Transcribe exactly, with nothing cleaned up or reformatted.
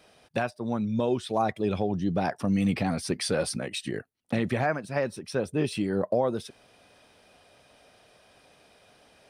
that's the one most likely to hold you back from any kind of success next year. And if you haven't had success this year, or the